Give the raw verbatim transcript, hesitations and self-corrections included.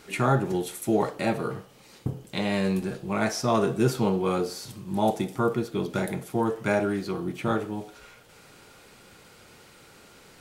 rechargeables forever. And when I saw that this one was multi-purpose, goes back and forth, batteries or rechargeable,